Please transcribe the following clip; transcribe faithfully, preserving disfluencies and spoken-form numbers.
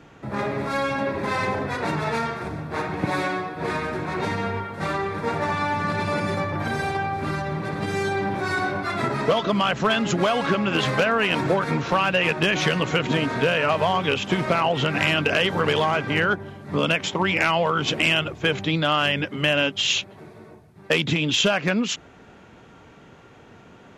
Welcome, my friends. Welcome to this very important Friday edition, the fifteenth day of August, two thousand eight. We're going to be live here for the next three hours and fifty-nine minutes, eighteen seconds.